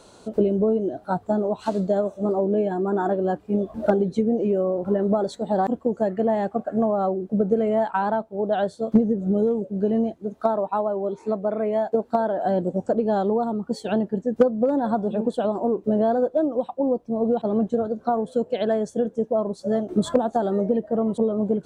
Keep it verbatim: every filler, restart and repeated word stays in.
faleembooyin qaataan wax hada daawo quman oo leeyahay ma arag laakiin qandhijibin iyo faleembaal isku xiraa markuu ka galaya korkana waa ku bedelayaa caara kugu dhacayso midab madow ku galin dad qaar waxa way wal isla bararaya dad qaar ay ka dhigaa lugaha ma ka socon kartid dad badan hadda waxay ku socdaan ul magaalada dhan wax ul wata ma ogi wax lama jiro dad qaar oo soo kicilaya sariirtii ku aruursadeen musqul xataa lama gali karo musqul lama gali